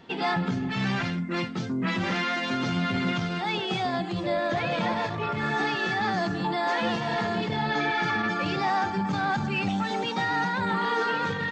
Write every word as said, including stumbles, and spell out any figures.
هيا بنا هيا بنا هيا بنا هيا بنا إلى ضفاف حلمنا